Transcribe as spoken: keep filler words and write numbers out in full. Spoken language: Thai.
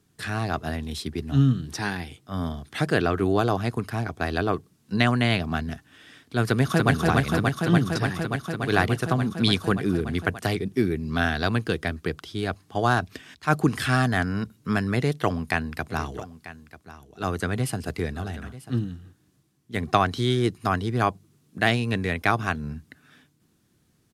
ค่ากับอะไรในชีวิตเนาะอืมใช่เออถ้าเกิดเรารู้ว่าเราให้คุณค่ากับอะไรแล้วเราแน่วแน่กับมันน่ะเราจะไม่ค่อยไม่ค่อยไม่ค่อยไม่ค่อยไม่ค่อยไม่ค่อยไม่ค่อยเวลาที่จะต้องมีคนอื่นมีปัจจัยอื่นๆมาแล้วมันเกิดการเปรียบเทียบเพราะว่าถ้าคุณค่านั้นมันไม่ได้ตรงกันกับเราตรงกันกับเราเราจะไม่ได้สั่นสะเทือนเท่าไหร่นะอย่างตอนที่ตอนที่พี่ท็อปได้เงินเดือน เก้าพัน